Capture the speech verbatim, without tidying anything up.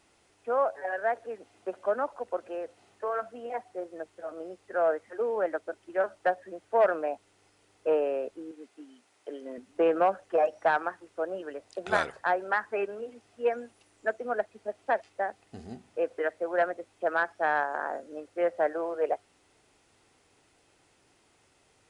Yo la verdad que desconozco porque todos los días el, nuestro ministro de Salud, el doctor Quirós, da su informe eh, y, y el, vemos que hay camas disponibles. Es claro. más, hay más de mil cien, no tengo la cifra exacta, uh-huh. eh, pero seguramente si llamás al Ministerio de Salud de la